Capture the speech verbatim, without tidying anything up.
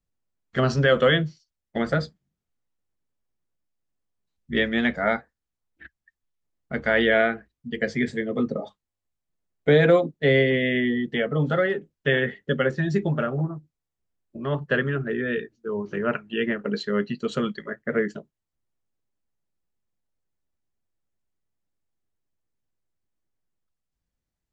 ¿Qué más, Santiago? ¿Todo bien? ¿Cómo estás? Bien, bien, acá, acá ya, ya casi que saliendo para el trabajo. Pero eh, te iba a preguntar, oye, ¿te, te parece bien si compramos unos, unos términos ahí de, de Bogotá y Barranquilla que me pareció chistoso la última vez que revisamos?